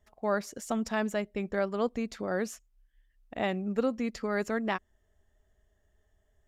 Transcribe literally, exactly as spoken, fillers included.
Of course, sometimes I think there are little detours, and little detours are not